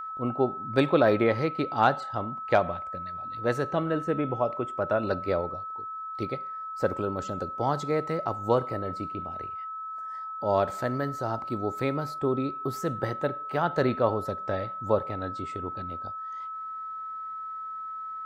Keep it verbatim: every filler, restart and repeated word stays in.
उनको बिल्कुल आइडिया है कि आज हम क्या बात करने वाले हैं। वैसे थंबनेल से भी बहुत कुछ पता लग गया होगा आपको, ठीक है। सर्कुलर मोशन तक पहुंच गए थे, अब वर्क एनर्जी की बारी है। और फेनमैन साहब की वो फेमस स्टोरी, उससे बेहतर क्या तरीका हो सकता है वर्क एनर्जी शुरू करने का।